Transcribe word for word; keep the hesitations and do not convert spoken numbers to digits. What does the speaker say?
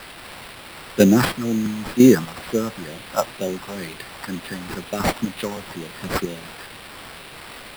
The National Museum of Serbia at Belgrade contains a vast majority of his work.